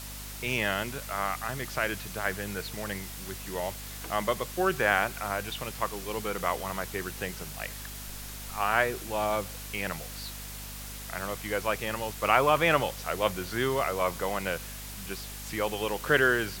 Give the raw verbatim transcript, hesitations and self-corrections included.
and uh, I'm excited to dive in this morning with you all. Um, but before that, uh, I just want to talk a little bit about one of my favorite things in life. I love animals. I don't know if you guys like animals, but I love animals. I love the zoo. I love going to just see all the little critters,